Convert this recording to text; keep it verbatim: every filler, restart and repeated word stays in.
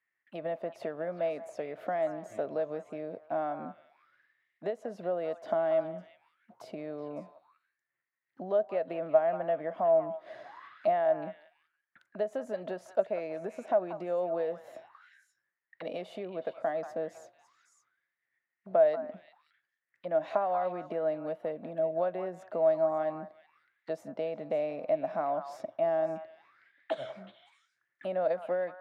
even if it's your roommates or your friends that live with you, um, this is really a time to look at the environment of your home. And this isn't just, okay, this is how we deal with an issue, with a crisis, but, you know, how are we dealing with it? You know, what is going on just day to day in the house? And, you know, if we're